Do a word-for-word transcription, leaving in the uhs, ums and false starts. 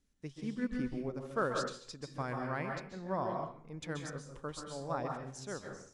The Hebrew people were the first to define right and wrong in terms of personal life and service.